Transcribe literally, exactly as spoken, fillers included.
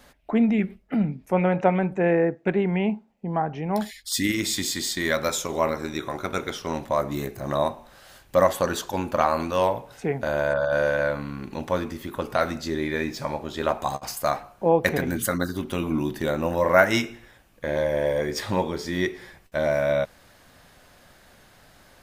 Quindi fondamentalmente primi, immagino. Sì, sì, sì, sì, adesso guarda, ti dico anche perché sono un po' a dieta, no? Però sto riscontrando Sì, ehm, un po' di difficoltà a digerire, diciamo così, la pasta ok. e tendenzialmente tutto il glutine. Non vorrei, eh, diciamo così,